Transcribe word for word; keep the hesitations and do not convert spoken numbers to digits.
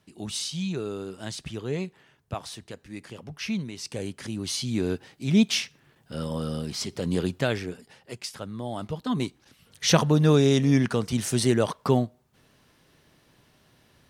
aussi euh, inspiré par ce qu'a pu écrire Bookchin, mais ce qu'a écrit aussi euh, Illich. Euh, c'est un héritage extrêmement important. Mais Charbonneau et Ellul, quand ils faisaient leur camp,